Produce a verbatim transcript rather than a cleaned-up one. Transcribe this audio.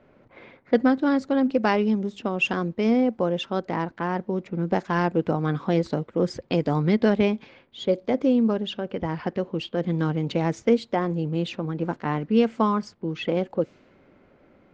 خدمتتون عرض کنم که برای امروز چهارشنبه بارش‌ها در غرب و جنوب غرب و دامنه‌های زاگرس ادامه داره. شدت این بارش‌ها که در حد هشدار نارنجی هستش در نیمه شمالی و غربی فارس، بوشهر،